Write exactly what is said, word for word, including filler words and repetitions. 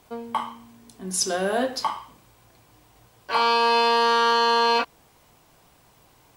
and slurred.